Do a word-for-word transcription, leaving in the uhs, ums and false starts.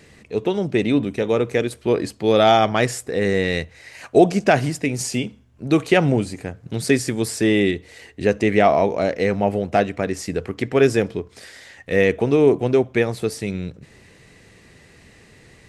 Eu tô num período que agora eu quero explo- explorar mais é, o guitarrista em si do que a música. Não sei se você já teve a- a- é, uma vontade parecida. Porque, por exemplo, é, quando, quando eu penso assim.